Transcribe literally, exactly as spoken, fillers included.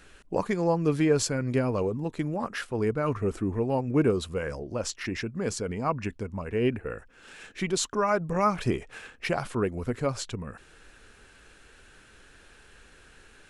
walking along the Via San Gallo and looking watchfully about her through her long widow's veil, lest she should miss any object that might aid her. She descried Bratti, chaffering with a customer.